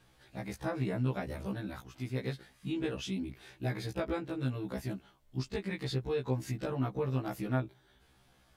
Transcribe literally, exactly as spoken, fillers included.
la que está liando Gallardón en la justicia, que es inverosímil, la que se está plantando en educación. ¿Usted cree que se puede concitar un acuerdo nacional